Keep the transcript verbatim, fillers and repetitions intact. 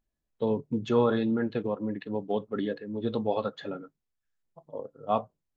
तो जो अरेंजमेंट थे गवर्नमेंट के वो बहुत बढ़िया थे, मुझे तो बहुत अच्छा लगा। और आप